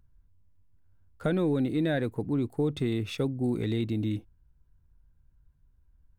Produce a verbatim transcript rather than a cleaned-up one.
Kano woni inaare ko ɓuri ko toye coggu e leydi ndi.